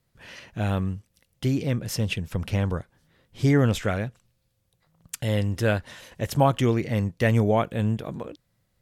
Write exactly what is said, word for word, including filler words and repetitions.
um, D M Ascension from Canberra, here in Australia. And uh, it's Mike Dooley and Daniel White. And